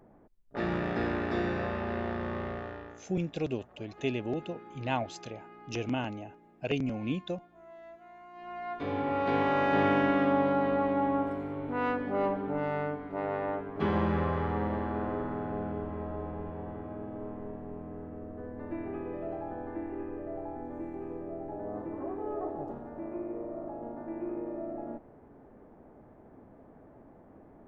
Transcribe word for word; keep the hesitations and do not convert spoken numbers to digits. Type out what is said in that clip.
Fu introdotto il televoto in Austria, Germania, Regno Unito